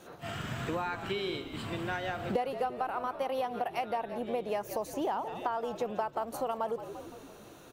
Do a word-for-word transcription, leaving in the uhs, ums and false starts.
Dari gambar amatir yang beredar di media sosial, tali jembatan Suramadu